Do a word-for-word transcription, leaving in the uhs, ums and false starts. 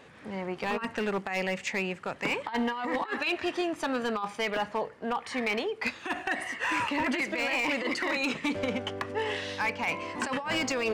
There we go. I like the little bay leaf tree you've got there. I know. Well, I've been picking some of them off there, but I thought not too many because I'll just be left with a twig. Okay, so while you're doing